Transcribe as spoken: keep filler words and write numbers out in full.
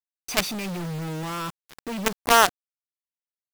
자신의 용모와 의복과